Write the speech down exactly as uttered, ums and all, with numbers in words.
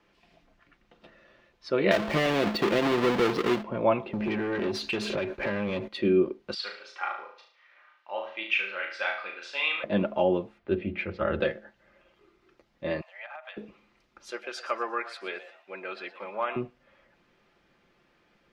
So yeah, pairing it to any Windows eight point one computer is just like pairing it to a Surface tablet. All the features are exactly the same, and all of the features are there. And there you have it. Surface CoverWorks with Windows eight point one.